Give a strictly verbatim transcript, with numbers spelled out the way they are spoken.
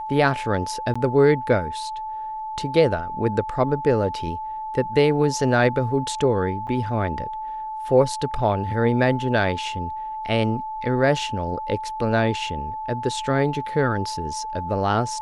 the utterance of the word ghost, together with the probability that there was a neighbourhood story behind it, forced upon her imagination an irrational explanation of the strange occurrences of the last